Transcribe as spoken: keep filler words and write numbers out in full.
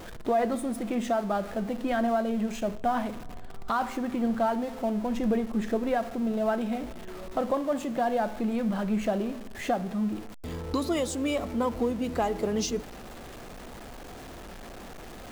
तो आइए दोस्तों इसी के साथ बात करते हैं कि आने वाले जो सप्ताह है आप सभी के जीवन काल में कौन कौन सी बड़ी खुशखबरी आपको मिलने वाली है और कौन कौन सी कार्य आपके लिए भाग्यशाली साबित होंगी। दोस्तों इसमें अपना कोई भी कार्य करने से